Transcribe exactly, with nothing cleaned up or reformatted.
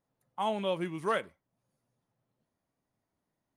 I don't know if he was ready.